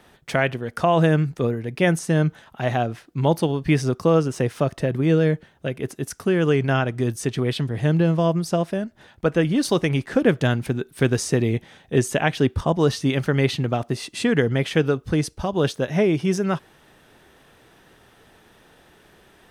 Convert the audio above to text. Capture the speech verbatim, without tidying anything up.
tried to recall him, voted against him. I have multiple pieces of clothes that say fuck Ted Wheeler. Like it's it's clearly not a good situation for him to involve himself in. But the useful thing he could have done for the for the city is to actually publish the information about the sh- shooter, make sure the police publish that, hey, he's in the